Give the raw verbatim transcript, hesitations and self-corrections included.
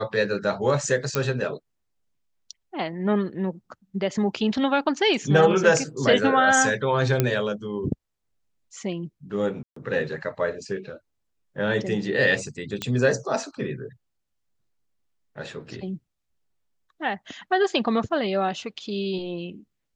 a pedra da rua, acerta a sua janela. É, no, no décimo quinto não vai acontecer isso, né? Não, A não no ser que décimo, mas seja a- uma. acertam a janela do, Sim, do, do prédio, é capaz de acertar. Ah, entendi. entendi. É, você tem de otimizar espaço, querida. Acho o quê? Sim. É. Mas assim, como eu falei, eu acho que